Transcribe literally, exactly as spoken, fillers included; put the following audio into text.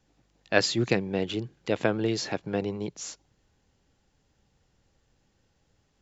As you can imagine, their families have many needs.